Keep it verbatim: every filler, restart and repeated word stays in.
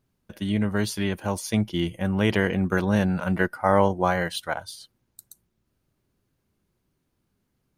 at the University of Helsinki and later in Berlin under Karl Weierstrass.